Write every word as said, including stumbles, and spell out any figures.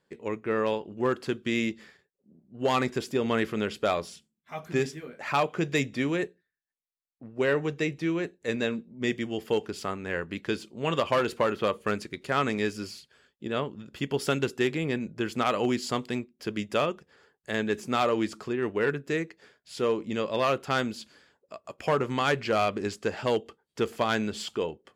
or girl were to be wanting to steal money from their spouse, how could this, they do it? How could they do it? Where would they do it? And then maybe we'll focus on there, because one of the hardest parts about forensic accounting is, is, you know, people send us digging and there's not always something to be dug, and it's not always clear where to dig. So, you know, a lot of times a part of my job is to help define the scope.